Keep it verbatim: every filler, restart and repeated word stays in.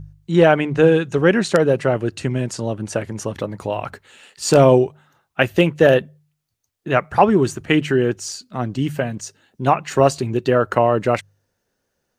Yeah, I mean, the the Raiders started that drive with two minutes and eleven seconds left on the clock. So I think that that probably was the Patriots on defense not trusting that Derek Carr, Josh